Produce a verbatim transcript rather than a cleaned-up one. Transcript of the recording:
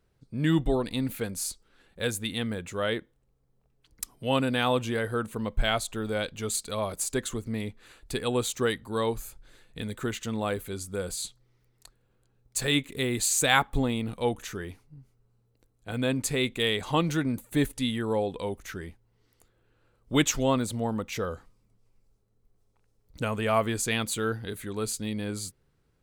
newborn infants as the image, right? One analogy I heard from a pastor that just, oh, it sticks with me to illustrate growth in the Christian life is this. Take a sapling oak tree and then take a one hundred fifty year old oak tree. Which one is more mature? Now, the obvious answer, if you're listening, is